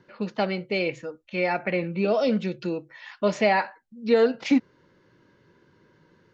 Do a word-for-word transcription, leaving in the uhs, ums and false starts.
Justamente eso, que aprendió en YouTube. O sea, yo